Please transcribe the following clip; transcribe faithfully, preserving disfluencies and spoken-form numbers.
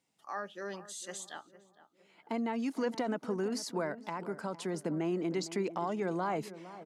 Arguing system. And now you've lived on the Palouse, where agriculture is the main industry, all your life.